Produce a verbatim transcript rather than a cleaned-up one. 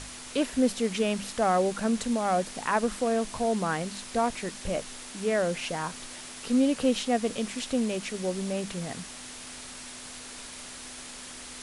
If Mister James Starr will come tomorrow to the Aberfoyle Coal Mines, Dochart Pit, Yarrow Shaft, communication of an interesting nature will be made to him.